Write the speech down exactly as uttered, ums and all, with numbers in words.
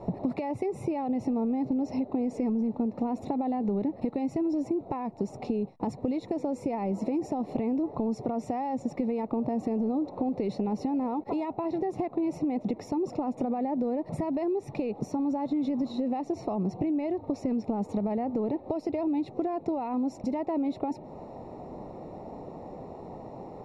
Porque é essencial nesse momento nos reconhecermos enquanto classe trabalhadora, reconhecermos os impactos que as políticas sociais vêm sofrendo com os processos que vêm acontecendo no contexto nacional e a partir desse reconhecimento de que somos classe trabalhadora, sabermos que somos atingidos de diversas formas. Primeiro, por sermos classe trabalhadora, posteriormente por atuarmos diretamente com as